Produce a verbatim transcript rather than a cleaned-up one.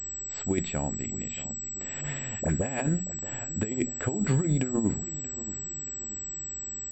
switch on the ignition. And then the code reader